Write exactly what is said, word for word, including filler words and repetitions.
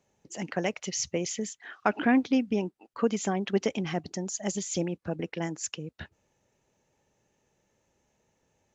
and collective spaces are currently being co-designed with the inhabitants as a semi-public landscape.